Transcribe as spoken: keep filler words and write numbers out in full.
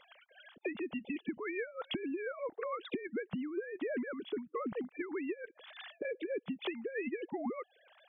Det er de distribuerede følgere og for at skabe værdi ud af det er nærmest som dronning teorier. At de ting, der ikke er gode nok,